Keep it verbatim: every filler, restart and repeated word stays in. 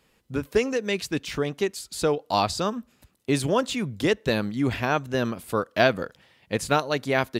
The thing that makes the trinkets so awesome is once you get them, you have them forever. It's not like you have to